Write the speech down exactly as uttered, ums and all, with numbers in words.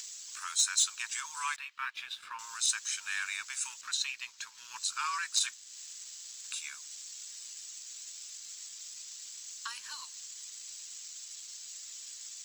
Process and get your I D badges from reception area before proceeding towards our exit queue. I hope